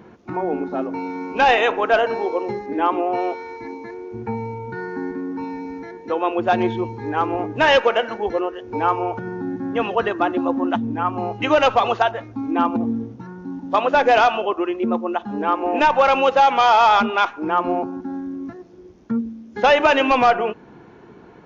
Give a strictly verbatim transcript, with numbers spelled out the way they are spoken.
mawo musalo na e ko dara dubu kono namo doma musani su namo na e ko dara dubu kono de namo nyomo ko de bandi makunda namo digo na fa musa de namo fa musa gara mo ko dori ni makunda namo na bora musa ma na namo saibani mamadu